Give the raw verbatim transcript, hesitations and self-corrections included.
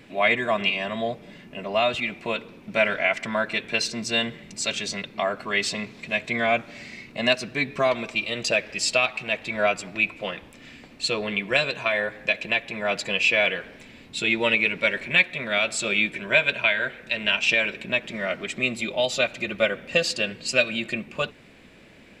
wider on the animal, and it allows you to put better aftermarket pistons in, such as an Arc Racing connecting rod. And that's a big problem with the Intech. The stock connecting rod's a weak point. So when you rev it higher, that connecting rod's going to shatter. So you want to get a better connecting rod so you can rev it higher and not shatter the connecting rod, which means you also have to get a better piston so that way you can put